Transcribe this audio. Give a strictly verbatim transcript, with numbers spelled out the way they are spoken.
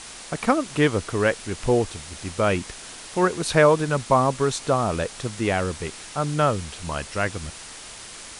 I can't give a correct report of the debate, for it was held in a barbarous dialect of the Arabic unknown to my dragoman.